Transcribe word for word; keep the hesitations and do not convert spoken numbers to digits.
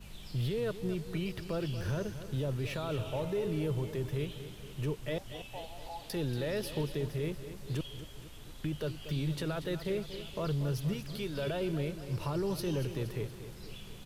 ये अपनी पीठ पर घर या विशाल हौदे लिए होते थे जो ऐसे लैस होते थे जो तक तीर चलाते थे और नजदीक की लड़ाई में भालों से लड़ते थे।